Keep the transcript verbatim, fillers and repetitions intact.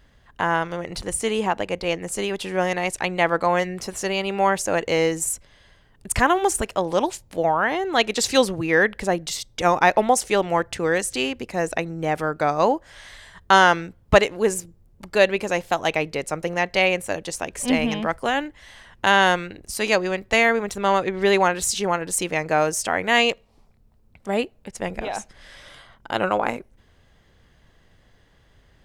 Um, I went into the city, had like a day in the city, which is really nice. I never go into the city anymore, so it is, it's kind of almost like a little foreign. Like, it just feels weird because I just don't, I almost feel more touristy because I never go. Um, but it was good because I felt like I did something that day instead of just like staying mm-hmm. in Brooklyn. Um, so yeah, we went there, we went to the MoMA. We really wanted to see, she wanted to see Van Gogh's Starry Night, right? It's Van Gogh's. Yeah. I don't know why.